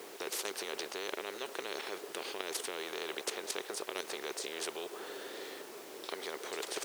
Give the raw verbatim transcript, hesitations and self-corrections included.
that same thing I did there, and I'm not going to have the highest value there to be ten seconds. I don't think that's usable. I'm going to put it to